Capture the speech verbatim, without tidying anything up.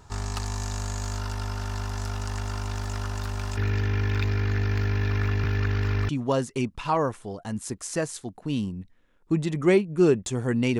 She was a powerful and successful queen who did great good to her native